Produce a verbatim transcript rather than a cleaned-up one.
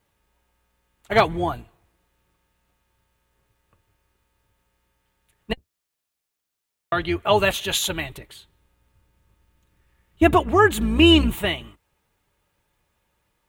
I got one. Now, argue, oh, that's just semantics. Yeah, but words mean things.